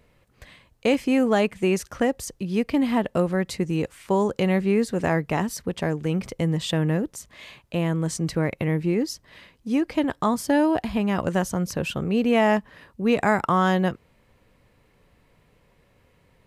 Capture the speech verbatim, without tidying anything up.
If you like these clips, you can head over to the full interviews with our guests, which are linked in the show notes, and listen to our interviews. You can also hang out with us on social media. We are on